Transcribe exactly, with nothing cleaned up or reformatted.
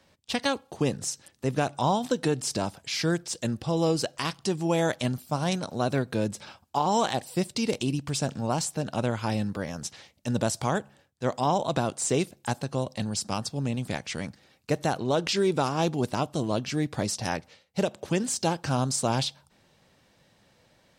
Check out Quince. They've got all the good stuff, shirts and polos, activewear, and fine leather goods, all at fifty to eighty percent less than other high-end brands. And the best part? They're all about safe, ethical, and responsible manufacturing. Get that luxury vibe without the luxury price tag. Hit up quince.com slash